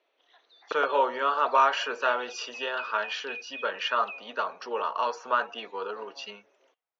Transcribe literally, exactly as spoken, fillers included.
最后约翰八世在位期间还是基本上抵挡住了奥斯曼帝国的入侵。